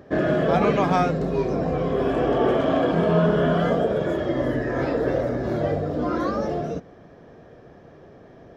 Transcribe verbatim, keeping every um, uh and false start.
I don't know how.